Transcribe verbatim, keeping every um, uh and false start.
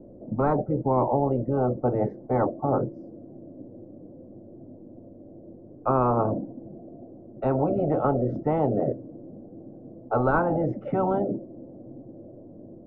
Black people are only good for their spare parts. Uh, and we need to understand that a lot of this killing